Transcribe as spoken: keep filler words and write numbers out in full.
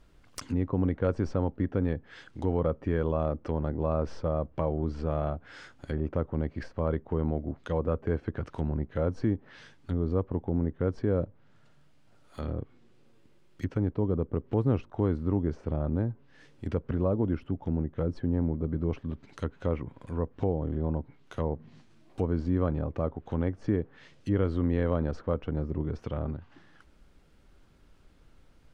Nije komunikacija samo pitanje govora tijela, tona glasa, pauza ili tako nekih stvari koje mogu kao dati efekat komunikaciji, nego zapravo komunikacija a, pitanje toga da prepoznaš tko je s druge strane i da prilagodiš tu komunikaciju njemu da bi došli do, kako kažu, rapport ili ono kao povezivanje, ali tako, konekcije i razumijevanja, shvaćanja s druge strane.